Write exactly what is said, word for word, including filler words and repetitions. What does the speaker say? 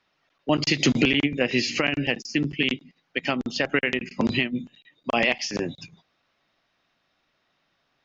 wanted to believe that his friend had simply become separated from him by accident.